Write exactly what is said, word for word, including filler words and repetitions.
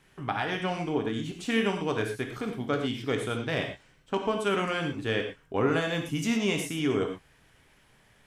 말 정도, 이제 이십칠 일 정도가 됐을 때 큰 두 가지 이슈가 있었는데 첫 번째로는 이제 원래는 디즈니의 씨이오였고